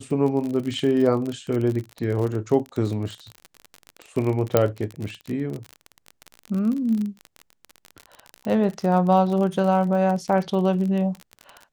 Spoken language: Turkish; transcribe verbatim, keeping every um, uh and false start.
sunumunda bir şeyi yanlış söyledik diye hoca çok kızmıştı. Sunumu terk etmiş değil mi? Hmm. Evet ya bazı hocalar bayağı sert olabiliyor.